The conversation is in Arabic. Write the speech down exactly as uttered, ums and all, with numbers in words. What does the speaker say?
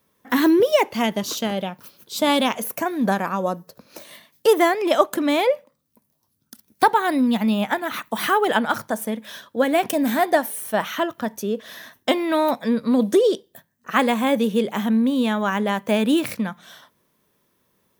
أهمية هذا الشارع، شارع اسكندر عوض. إذن لأكمل، طبعا يعني أنا أحاول أن أختصر، ولكن هدف حلقتي أنه نضيء على هذه الأهمية وعلى تاريخنا